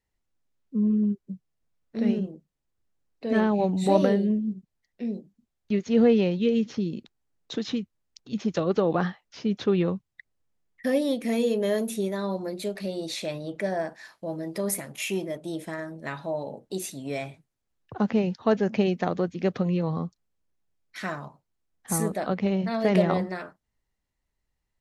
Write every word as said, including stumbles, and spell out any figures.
嗯，对。嗯，对，那我我所以们嗯。有机会也约一起出去一起走走吧，去出游。可以，可以，没问题。那我们就可以选一个我们都想去的地方，然后一起约。OK，或者可以找多几个朋友哦。好，是好的，，OK，那会跟人再聊。闹。